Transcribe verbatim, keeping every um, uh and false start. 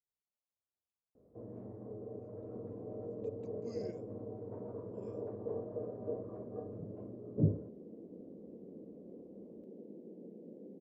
Да тупые. Нет.